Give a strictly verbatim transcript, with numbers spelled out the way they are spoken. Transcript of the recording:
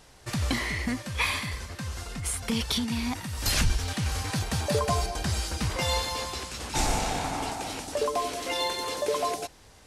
素敵ね。